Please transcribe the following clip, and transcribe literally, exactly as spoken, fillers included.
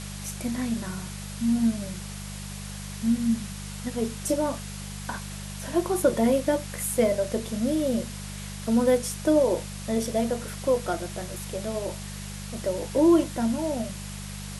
してないな。うんうんなんか一番あそれこそ大学生の時に友達と、私大学福岡だったんですけど、えっと、大分の